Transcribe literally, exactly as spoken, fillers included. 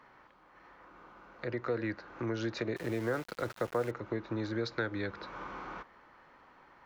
риколит мы жители элемент откопали какой-то неизвестный объект